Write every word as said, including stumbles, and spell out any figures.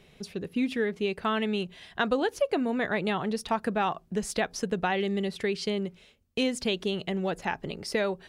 for the future of the economy. Um, but let's take a moment right now and just talk about the steps that the Biden administration is taking and what's happening. So